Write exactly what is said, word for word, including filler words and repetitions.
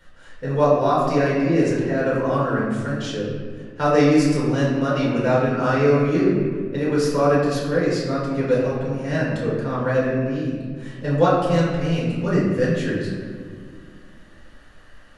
and what lofty ideas it had of honor and friendship, how they used to lend money without an I O U, and it was thought a disgrace not to give a helping hand to a comrade in need. And what campaigns, what adventures,